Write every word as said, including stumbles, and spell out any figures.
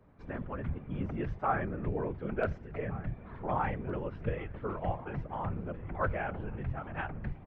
standpoint, it's the easiest time in the world to invest in prime real estate for office on the Park Avenue in Midtown Manhattan.